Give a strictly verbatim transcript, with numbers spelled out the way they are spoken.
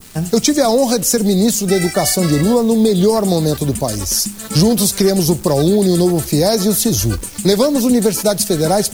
Eu tive a honra de ser ministro da Educação de Lula no melhor momento do país. Juntos criamos o ProUni, o Novo Fies e o SISU. Levamos universidades federais